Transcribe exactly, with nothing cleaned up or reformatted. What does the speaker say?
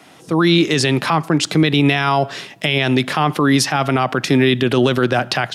three is in conference committee now, and the conferees have an opportunity to deliver that tax